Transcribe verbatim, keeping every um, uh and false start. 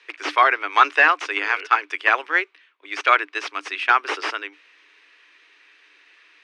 Take this Fardim a month out so you have time to calibrate? Or you started this Motzei Shabbos or Sunday...